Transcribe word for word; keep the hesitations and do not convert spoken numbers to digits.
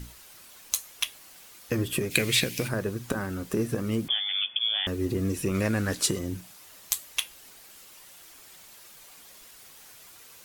ebicweka bishatu hari bitanu tezamo abiri nizingana na cyenda.